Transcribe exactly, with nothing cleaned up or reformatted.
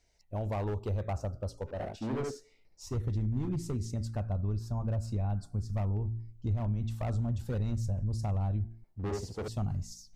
É um valor que é repassado para as cooperativas. Cerca de mil e seiscentos catadores são agraciados com esse valor, que realmente faz uma diferença no salário desses profissionais.